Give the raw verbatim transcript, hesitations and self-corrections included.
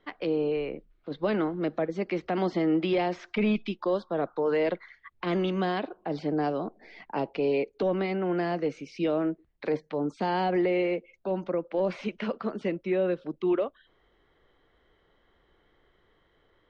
eh, pues bueno, me parece que estamos en días críticos para poder animar al Senado a que tomen una decisión responsable, con propósito, con sentido de futuro.